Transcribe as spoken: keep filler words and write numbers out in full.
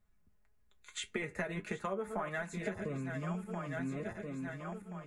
بهترین کتاب فایننسی که خوندی؟